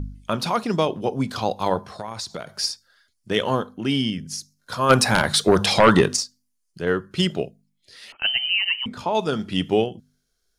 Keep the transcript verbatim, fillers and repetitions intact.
I'm talking about what we call our prospects. They aren't leads, contacts, or targets. They're people. We call them people